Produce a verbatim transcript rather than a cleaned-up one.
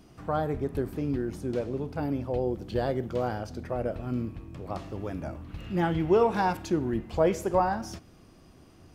try to get their fingers through that little tiny hole with jagged glass to try to unlock the window. Now you will have to replace the glass.